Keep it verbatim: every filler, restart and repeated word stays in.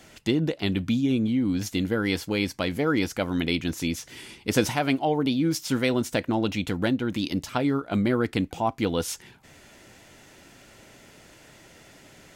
and being used in various ways by various government agencies. It says, having already used surveillance technology to render the entire American populace